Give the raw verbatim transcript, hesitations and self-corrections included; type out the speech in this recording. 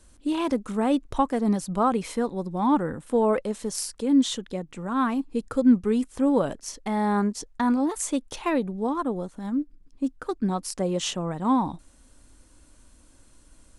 He had a great pocket in his body filled with water, for if his skin should get dry, he couldn't breathe through it, and unless he carried water with him, he could not stay ashore at all.